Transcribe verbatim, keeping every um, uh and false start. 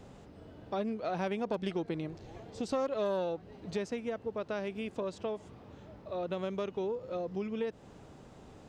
and uh, having a public opinion. So sir, uh, जैसे कि आपको पता है कि फर्स्ट ऑफ नवंबर को बुलबुले